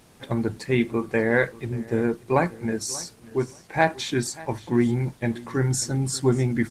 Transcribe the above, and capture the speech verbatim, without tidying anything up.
on the table there in the blackness, with patches of green and crimson swimming before.